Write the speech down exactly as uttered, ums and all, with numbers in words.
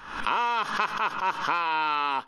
Ah, ha, ha, ha, ha.